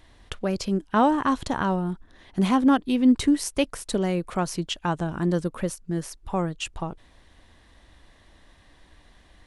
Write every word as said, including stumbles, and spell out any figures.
waiting hour after hour, and have not even two sticks to lay across each other under the Christmas porridge pot.